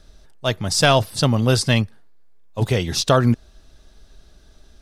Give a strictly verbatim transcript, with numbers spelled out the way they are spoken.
like myself, someone listening, okay, you're starting to